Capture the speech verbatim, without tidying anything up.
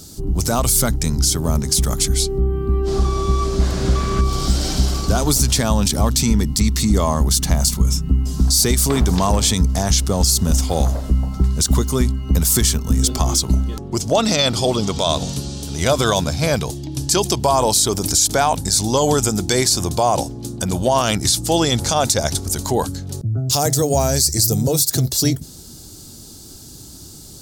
without affecting surrounding structures. That was the challenge our team at D P R was tasked with, safely demolishing Ashbel Smith Hall as quickly and efficiently as possible. With one hand holding the bottle and the other on the handle, tilt the bottle so that the spout is lower than the base of the bottle and the wine is fully in contact with the cork. HydroWise is the most complete